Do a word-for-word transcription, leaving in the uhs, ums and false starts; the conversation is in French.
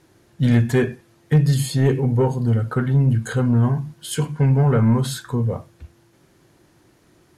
Il était édifié au bord de la colline du Kremlin surplombant la Moskova.